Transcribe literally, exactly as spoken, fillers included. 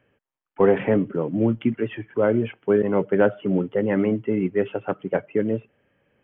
Por ejemplo, múltiples usuarios pueden operar simultáneamente diversas aplicaciones